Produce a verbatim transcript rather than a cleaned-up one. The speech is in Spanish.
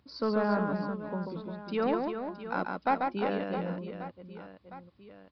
Soberano convirtió a partir de